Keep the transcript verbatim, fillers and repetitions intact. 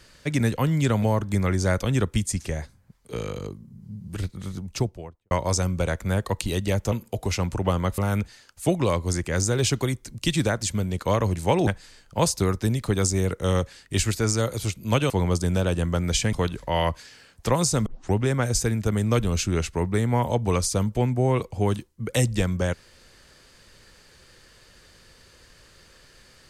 megint egy annyira marginalizált, annyira picike ö, csoportja az embereknek, aki egyáltalán okosan próbál megfelelni, foglalkozik ezzel, és akkor itt kicsit át is mennék arra, hogy valóban az történik, hogy azért, és most ezzel ezt most nagyon fogom azért, ne legyen benne senki, hogy a transzember probléma, ez szerintem egy nagyon súlyos probléma abból a szempontból, hogy egy ember